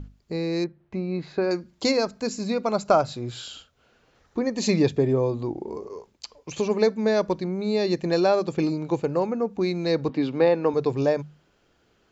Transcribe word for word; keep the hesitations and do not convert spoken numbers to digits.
ε, τις, ε, και αυτές τις δύο επαναστάσεις που είναι της ίδιας περίοδου. Ωστόσο βλέπουμε από τη μία για την Ελλάδα το φιλελληνικό φαινόμενο που είναι εμποτισμένο με το βλέμμα